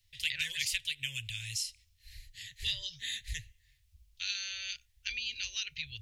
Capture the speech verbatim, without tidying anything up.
Like no, was, except, like, no one dies. Well, uh, I mean, a lot of people